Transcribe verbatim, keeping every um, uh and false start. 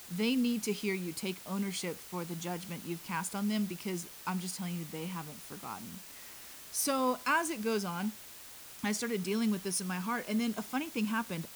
They need to hear you take ownership for the judgment you've cast on them, because I'm just telling you, they haven't forgotten. So as it goes on, I started dealing with this in my heart. And then a funny thing happened.